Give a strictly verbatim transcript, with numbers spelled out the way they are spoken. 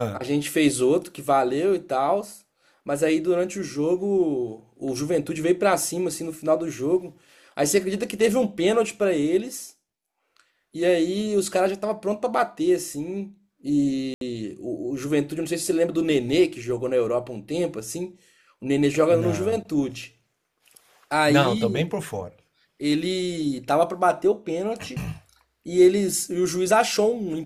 A gente fez outro que valeu e tal. Mas aí durante o jogo, o Juventude veio pra cima, assim, no final do jogo. Aí você acredita que teve um pênalti pra eles. E aí os caras já estavam prontos pra bater, assim. E o, o Juventude, não sei se você lembra do Nenê, que jogou na Europa um tempo, assim. O Nenê joga no Não. Juventude. Não, tô bem Aí por fora. ele tava pra bater o pênalti e eles e o juiz achou um